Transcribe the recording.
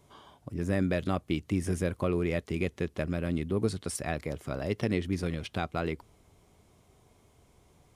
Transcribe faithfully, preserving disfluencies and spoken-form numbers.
hogy az ember napi tízezer kalóriát égetett el, mert annyit dolgozott, azt el kell felejteni, és bizonyos táplálék